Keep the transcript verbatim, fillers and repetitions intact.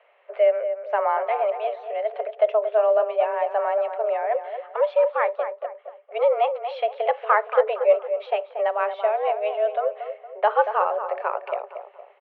zamanda hani bir süredir tabii ki de çok zor olabiliyor, her zaman yapamıyorum ama şey fark ettim, güne net bir şekilde farklı bir gün şeklinde başlıyorum ve vücudum daha sağlıklı kalkıyor.